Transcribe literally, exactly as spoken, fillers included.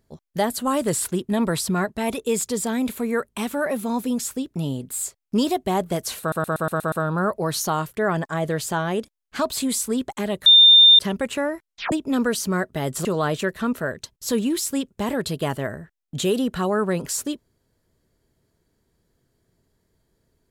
That's why the Sleep Number Smart Bed is designed for your ever-evolving sleep needs. Need a bed that's fir- fir- fir- firmer or softer on either side? Helps you sleep at a temperature? Sleep Number Smart Beds visualize your comfort, so you sleep better together. J D Power ranks Sleep